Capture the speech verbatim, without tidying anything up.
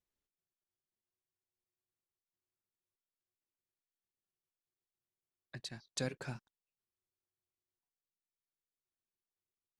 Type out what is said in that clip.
अच्छा, चरखा।